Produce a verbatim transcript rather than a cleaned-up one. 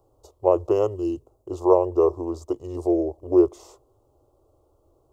my bandmate is Rangda, who is the evil witch.